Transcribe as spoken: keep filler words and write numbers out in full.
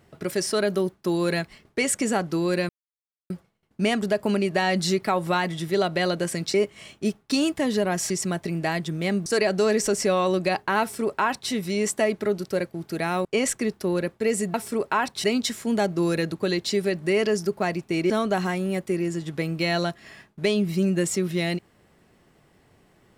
professora doutora, pesquisadora, membro da comunidade Calvário de Vila Bela da Santier e quinta geração Trindade, membro, historiadora e socióloga, afroativista e produtora cultural, escritora, presidente afroartidente fundadora do coletivo Herdeiras do Quariteirê, da Rainha Teresa de Benguela. Bem-vinda, Silviane.